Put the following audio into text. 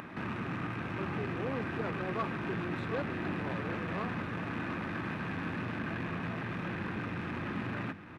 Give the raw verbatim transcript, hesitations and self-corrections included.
Åh, jävla vattenutsläpp har det, va?